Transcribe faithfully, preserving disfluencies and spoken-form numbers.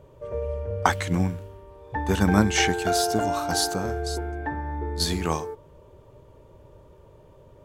اکنون دل من شکسته و خسته است، زیرا